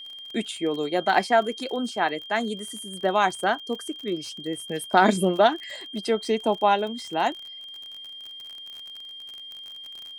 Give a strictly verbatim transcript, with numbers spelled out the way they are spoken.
üç yolu ya da aşağıdaki on işaretten yedisi sizde varsa toksik bir ilişkidesiniz tarzında birçok şeyi toparlamışlar.